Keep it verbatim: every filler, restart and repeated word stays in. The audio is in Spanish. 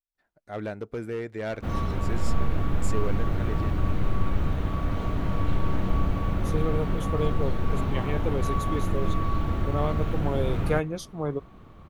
hablando pues de, de arte, entonces se vuelven una leyenda. Sí, es verdad, pues por ejemplo, pues imagínate los Sex Pistols, una banda como de, ¿qué años? Como de los